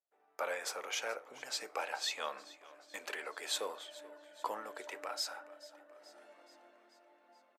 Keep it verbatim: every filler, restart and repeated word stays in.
para desarrollar una separación entre lo que sos con lo que te pasa.